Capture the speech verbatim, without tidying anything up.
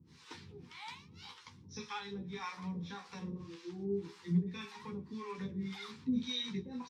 sekali lagi Arnold Shatter ini kan aku pulau dari tinggi ditembak